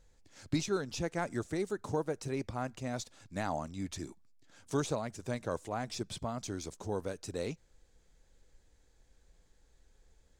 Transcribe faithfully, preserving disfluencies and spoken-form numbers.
Be sure and check out your favorite Corvette Today podcast now on YouTube. First, I'd like to thank our flagship sponsors of Corvette Today,